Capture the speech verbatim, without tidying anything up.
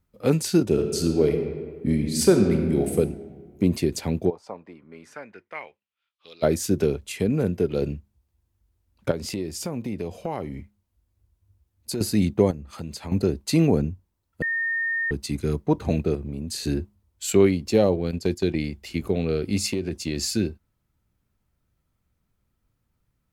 恩赐的滋味与圣灵有份，并且尝过上帝美善的道和来世的全能的人。感谢上帝的话语。这是一段很长的经文，有几个不同的名词，所以加尔文在这里提供了一些的解释。